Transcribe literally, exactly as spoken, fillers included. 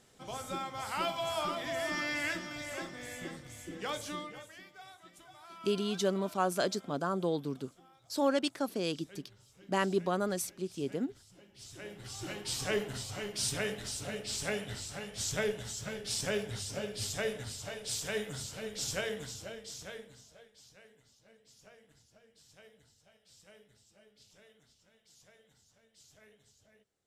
Deliği canımı fazla acıtmadan doldurdu. Sonra bir kafeye gittik. Ben bir banana split yedim.